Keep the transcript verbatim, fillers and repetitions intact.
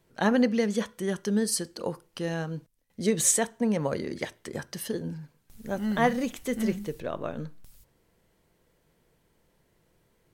Nej, men det blev jätte, jättemysigt och eh, ljussättningen var ju jätte, jättefin. Mm. Nej, riktigt, mm. riktigt bra var den.